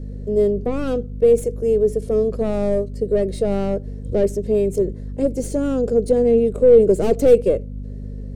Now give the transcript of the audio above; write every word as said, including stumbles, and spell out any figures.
And then Bump basically was a phone call to Greg Shaw. Larson Payne said, I have this song called John, Are You Queer? And he goes, I'll take it.